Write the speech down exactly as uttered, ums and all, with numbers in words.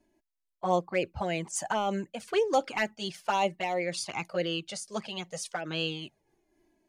All great points. Um, if we look at the five barriers to equity, just looking at this from a